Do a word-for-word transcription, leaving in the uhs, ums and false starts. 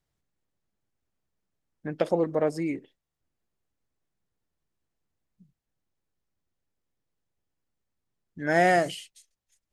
منتخب البرازيل. ماشي.